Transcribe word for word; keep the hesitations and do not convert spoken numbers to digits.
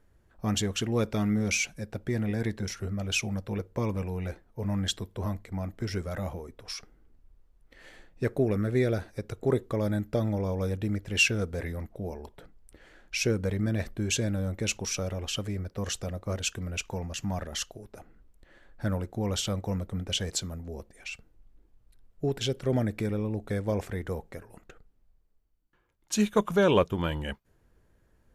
Ansioksi luetaan myös, että pienelle erityisryhmälle suunnatuille palveluille on onnistuttu hankkimaan pysyvä rahoitus. Ja kuulemme vielä, että kurikkalainen tangolaulaja Dimitri Sjöberg on kuollut. Sjöberg menehtyi Seinäjoen keskussairaalassa viime torstaina kahdeskymmeneskolmas marraskuuta. Hän oli kuollessaan kolmekymmentäseitsemänvuotias. Uutiset romanikielellä lukee Valfrid Åkerlund. Tsihko kvellatumenge.